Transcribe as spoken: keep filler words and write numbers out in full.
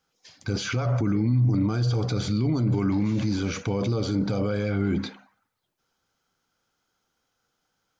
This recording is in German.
Das Schlagvolumen und meist auch das Lungenvolumen dieser Sportler sind dabei erhöht.